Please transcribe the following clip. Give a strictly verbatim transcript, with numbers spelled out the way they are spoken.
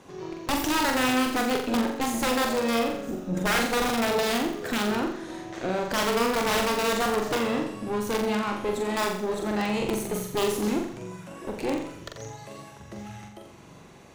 लगाए कभी इस जगह जो है बहुत बड़े वाले हैं खाना कारीगर हमारे वगैरह जो होते हैं वो सब यहाँ पे जो है भोज बनाएंगे इस स्पेस में। ओके